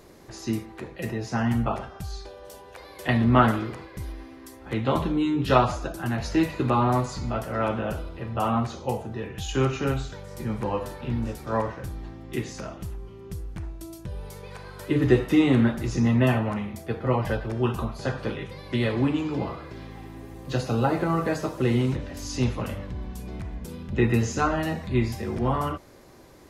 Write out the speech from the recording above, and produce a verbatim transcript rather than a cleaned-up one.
Seek a design balance. And mind you, I don't mean just an aesthetic balance, but rather a balance of the researchers involved in the project itself. If the team is in harmony, the project will consequently be a winning one, just like an orchestra playing a symphony. The design is the one